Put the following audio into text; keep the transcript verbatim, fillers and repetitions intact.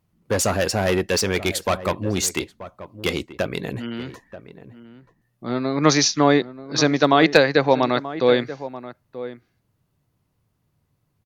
Vesa, sä heitit esimerkiksi vaikka muistikehittäminen. Mm. No, no siis noi, se, mitä mä itse huomannut, että toi,